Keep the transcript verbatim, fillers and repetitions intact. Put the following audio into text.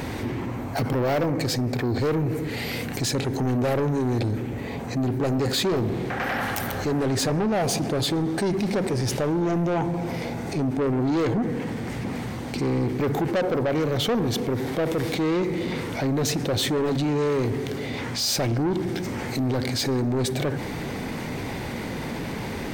aprobaron, que se introdujeron, que se recomendaron en el, en el plan de acción. Y analizamos la situación crítica que se está viviendo en Pueblo Viejo, que preocupa por varias razones. Preocupa porque hay una situación allí de salud en la que se demuestra